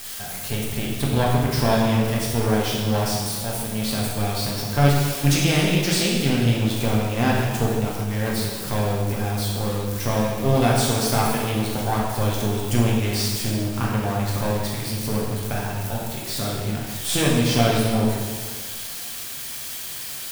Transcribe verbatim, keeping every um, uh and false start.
uh, K P, to block a petroleum exploration licence off the New South Wales Central Coast, which again, interesting, given he was going out and talking about the merits of coal, gas, oil, petroleum, all that sort of stuff, and he was behind closed doors doing this to undermine his colleagues because he thought it was bad optics. So, you know, certainly shows more